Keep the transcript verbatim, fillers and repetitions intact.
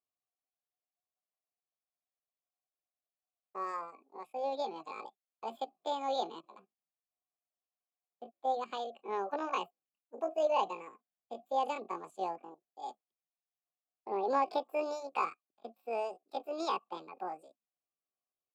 ああ、あ、そういうゲームやからあれ。あれ設定のゲームやから。設定が入る、うん、この前、おとついぐらいかな、徹夜ジャンパーもしようと思って、うん、今、ケツにか、ケツ、ケツにやったんだ、当時。